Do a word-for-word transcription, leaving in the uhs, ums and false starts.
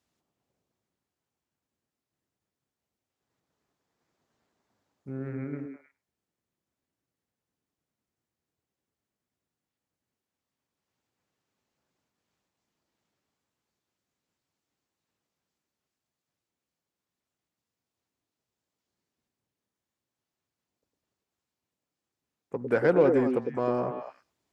مم. طب دي حلوة دي. طب ما